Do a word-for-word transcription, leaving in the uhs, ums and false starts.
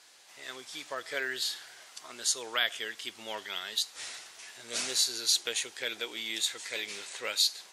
And we keep our cutters on this little rack here to keep them organized. And then this is a special cutter that we use for cutting the thrust